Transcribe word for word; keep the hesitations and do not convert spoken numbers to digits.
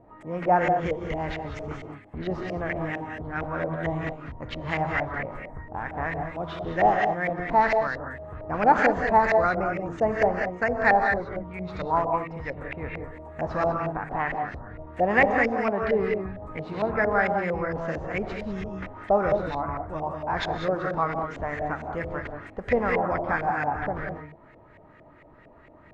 You ain't gotta hit that. You just enter in, you know, whatever name that you have right there. Okay, I want you to do that. Enter in the password. Now, when I say the password, I mean the same thing, the same password you use to log into your computer. That's what I mean by password. Then the next thing you want to do is you want to go right here where it says H P PhotoSmart. Well, actually, yours is probably going to stand something different, depending on what kind of uh, printer